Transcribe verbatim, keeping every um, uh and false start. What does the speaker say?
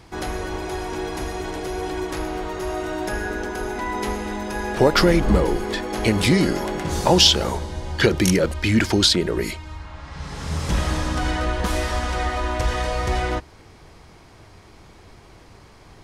Portrait mode, and you also could be a beautiful scenery.